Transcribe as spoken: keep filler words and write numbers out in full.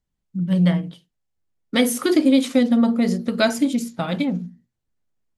Verdade. Mas escuta, eu queria te perguntar uma coisa. Tu gosta de história?